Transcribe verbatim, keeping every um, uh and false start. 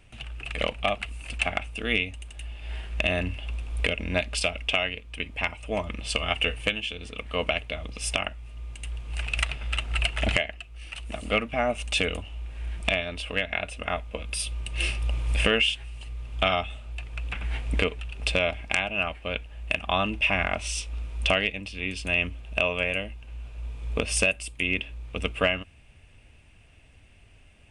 go up to path three and go to next target to be path one. So after it finishes, it'll go back down to the start. Okay, now go to path two, and we're going to add some outputs. First, uh, go to add an output, and on pass, target entity's name, elevator, with set speed, with a primary